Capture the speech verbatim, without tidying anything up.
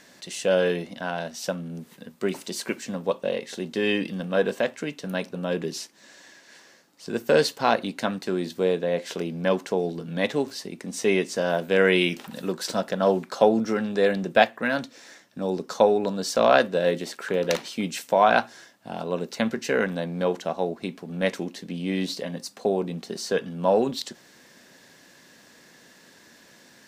to show uh, some brief description of what they actually do in the motor factory to make the motors. So the first part you come to is where they actually melt all the metal. So you can see it's a very, it looks like an old cauldron there in the background, and all the coal on the side. They just create a huge fire, uh, a lot of temperature, and they melt a whole heap of metal to be used, and it's poured into certain molds.